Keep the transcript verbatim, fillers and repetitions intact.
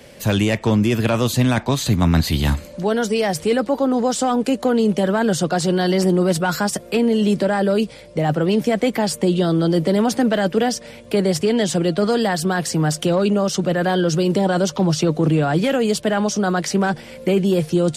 Salía con diez grados en la costa, Iván Mansilla. Buenos días. Cielo poco nuboso, aunque con intervalos ocasionales de nubes bajas en el litoral hoy de la provincia de Castellón, donde tenemos temperaturas que descienden, sobre todo las máximas, que hoy no superarán los veinte grados como sí ocurrió ayer. Hoy esperamos una máxima de dieciocho.